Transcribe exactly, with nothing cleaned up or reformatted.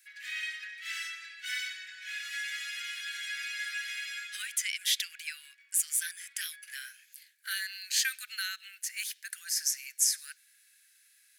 Heute im Studio Susanne Daubner. Einen schönen guten Abend, ich begrüße Sie zur